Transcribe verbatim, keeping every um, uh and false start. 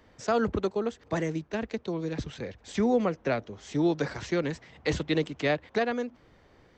los protocolos para evitar que esto volviera a suceder. Si hubo maltrato, si hubo vejaciones, eso tiene que quedar claramente